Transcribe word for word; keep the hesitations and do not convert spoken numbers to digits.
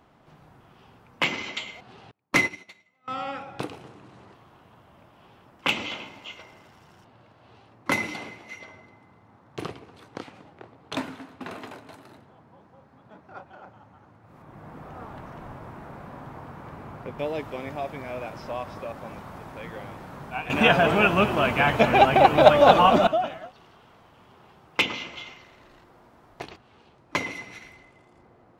It felt like bunny hopping out of that soft stuff on the, the playground. And yeah, that's what it looked like actually. Like it was like hopping up there.